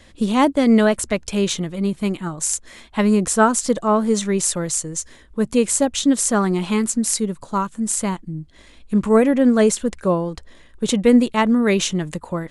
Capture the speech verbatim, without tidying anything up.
He had then no expectation of anything else, having exhausted all his resources, with the exception of selling a handsome suit of cloth and satin, embroidered and laced with gold, which had been the admiration of the court.